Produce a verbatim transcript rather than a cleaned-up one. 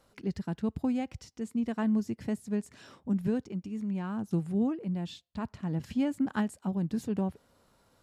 Literaturprojekt des Niederrhein-Musikfestivals und wird in diesem Jahr sowohl in der Stadthalle Viersen als auch in Düsseldorf